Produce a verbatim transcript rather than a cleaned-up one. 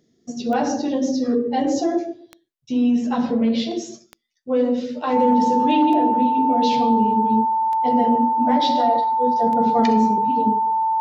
to ask students to answer these affirmations with either disagree, agree, or strongly agree, and then match that with their performance in reading.